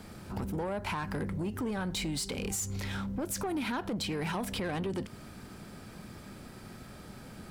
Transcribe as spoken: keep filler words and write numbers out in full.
with Laura Packard, weekly on Tuesdays. What's going to happen to your health care under the